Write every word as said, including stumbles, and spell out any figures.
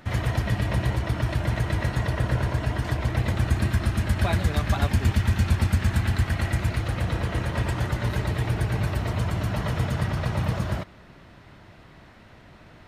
Depan ni nampak lampu.